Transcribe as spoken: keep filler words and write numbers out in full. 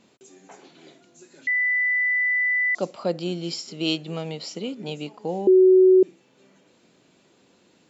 как обходились с ведьмами в средневековье.